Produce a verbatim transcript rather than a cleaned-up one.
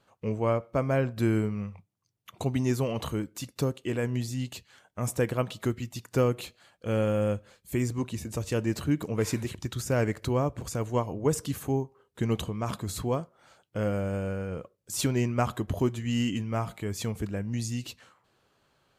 On voit pas mal de combinaisons entre TikTok et la musique, Instagram qui copie TikTok, euh, Facebook qui essaie de sortir des trucs. On va essayer de décrypter tout ça avec toi pour savoir où est-ce qu'il faut que notre marque soit. Euh, si on est une marque produit, une marque, si on fait de la musique,